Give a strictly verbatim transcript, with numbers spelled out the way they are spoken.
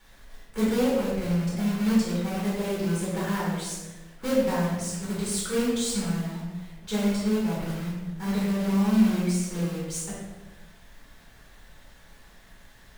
The day opened and admitted one of the ladies of the house, who advanced with a discreet smile, gently rubbing under her long loose sleeves